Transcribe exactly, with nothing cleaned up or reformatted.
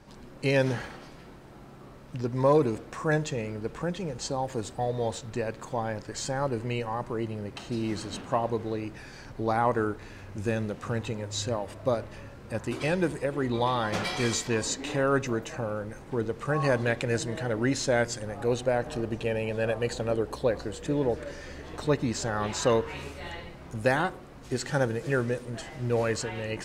In the mode of printing, the printing itself is almost dead quiet. The sound of me operating the keys is probably louder than the printing itself. But at the end of every line is this carriage return where the printhead mechanism kind of resets and it goes back to the beginning, and then it makes another click. There's two little clicky sounds. So that is kind of an intermittent noise it makes.